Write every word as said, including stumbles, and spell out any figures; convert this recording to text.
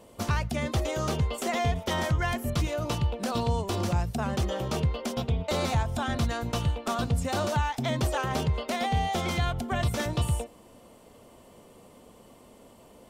I can feel safe and rescue. No, I find none. Hey, I find none until I enter hey, your presence.